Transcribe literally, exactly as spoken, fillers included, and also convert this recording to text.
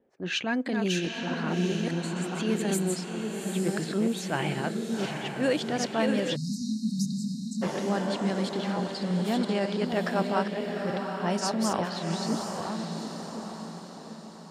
eine schlanke Linie zu haben, dass das Ziel sein muss, ich will gesund werden. Spüre ich das bei mir? Wenn nicht mehr richtig funktionieren, reagiert der Körper mit Heißhunger auf Süßes.